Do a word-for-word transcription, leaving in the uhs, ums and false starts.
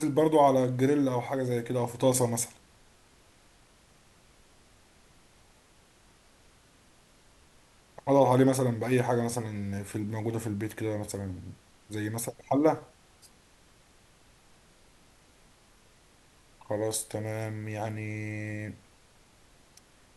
برضو على الجريل او حاجه زي كده او في طاسه مثلا. اضغط عليه مثلا باي حاجه مثلا في موجوده في البيت كده مثلا، زي مثلا حله. خلاص تمام يعني.